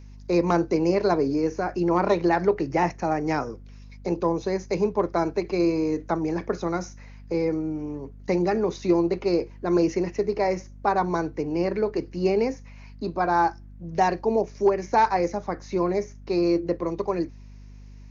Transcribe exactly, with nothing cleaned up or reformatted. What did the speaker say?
eh, mantener la belleza y no arreglar lo que ya está dañado. Entonces es importante que también las personas eh, tengan noción de que la medicina estética es para mantener lo que tienes y para dar como fuerza a esas facciones que de pronto con el